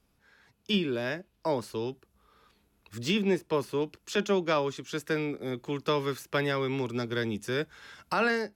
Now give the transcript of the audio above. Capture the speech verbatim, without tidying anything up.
ile osób w dziwny sposób przeczołgało się przez ten kultowy, wspaniały mur na granicy, ale